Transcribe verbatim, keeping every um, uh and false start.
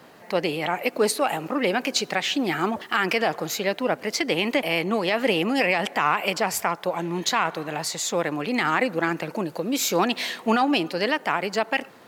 Era, e questo è un problema che ci trasciniamo anche dalla consigliatura precedente. Eh, noi avremo, in realtà è già stato annunciato dall'assessore Molinari durante alcune commissioni, un aumento della Tari già per